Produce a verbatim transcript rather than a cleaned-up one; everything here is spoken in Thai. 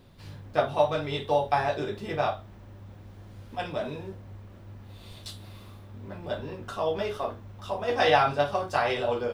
แต่พอมันมีตัวแปรอื่นที่แบบมันเหมือนมันเหมือนเขาไม่เขาเขาไม่พยายามจะเข้าใจเราเลย